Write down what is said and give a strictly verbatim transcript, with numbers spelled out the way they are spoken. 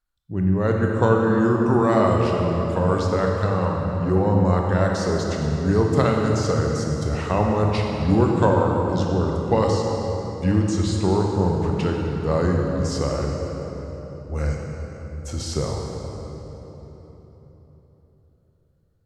When you add your car to your garage on cars dot com, you'll unlock access to real-time insights into how much your car is worth, plus view its historical and projected value and decide when to sell.